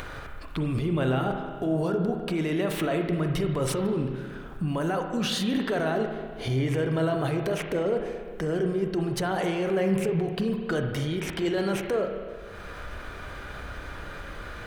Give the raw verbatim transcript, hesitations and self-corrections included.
तुम्ही मला ओव्हरबुक केलेल्या फ्लाईटमध्ये बसवून मला उशीर कराल हे जर मला माहीत असतं तर मी तुमच्या एअरलाईनचं बुकिंग कधीच केलं नसतं.